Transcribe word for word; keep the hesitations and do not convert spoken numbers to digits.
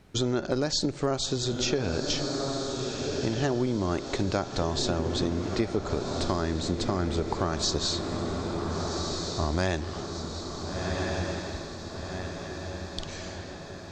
A lesson for us as a church in how we might conduct ourselves in difficult times and times of crisis. Amen.